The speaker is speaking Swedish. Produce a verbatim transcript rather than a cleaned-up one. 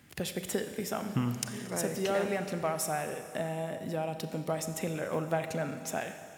perspektiv liksom. Mm. Så att jag vill egentligen bara så här, eh, göra typ en Bryson Tiller och verkligen så här